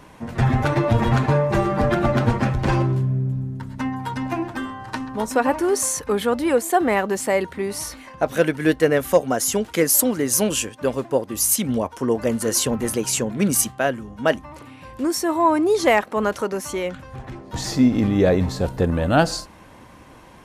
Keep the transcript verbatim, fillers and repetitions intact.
Bonsoir à tous. Aujourd'hui au sommaire de Sahel plus. Après le bulletin d'information, quels sont les enjeux d'un report de six mois pour l'organisation des élections municipales au Mali? Nous serons au Niger pour notre dossier. S'il y a une certaine menace,